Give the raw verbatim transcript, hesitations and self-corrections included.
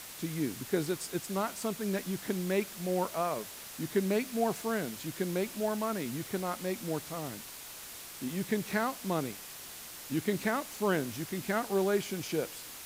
to you, because it's it's not something that you can make more of. You can make more friends. You can make more money. You cannot make more time. You can count money. You can count friends. You can count relationships.